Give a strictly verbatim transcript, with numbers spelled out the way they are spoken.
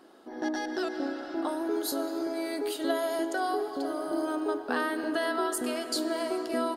Omzum yükle doldu ama bende vazgeçmek yok.